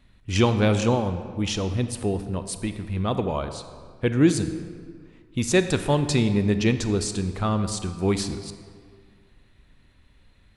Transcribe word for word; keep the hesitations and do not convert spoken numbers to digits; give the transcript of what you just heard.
Jean Valjean, we shall henceforth not speak of him otherwise, had risen. He said to Fantine in the gentlest and calmest of voices,